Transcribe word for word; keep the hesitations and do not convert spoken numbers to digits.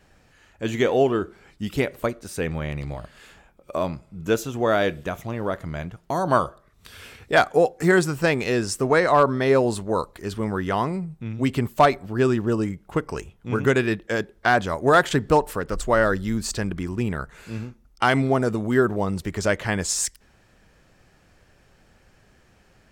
As you get older, you can't fight the same way anymore. Um, this is where I definitely recommend armor. Yeah, well, here's the thing is the way our males work is when we're young, mm-hmm. we can fight really, really quickly. Mm-hmm. We're good at it, at agile. We're actually built for it. That's why our youths tend to be leaner. Mm-hmm. I'm one of the weird ones because I kind of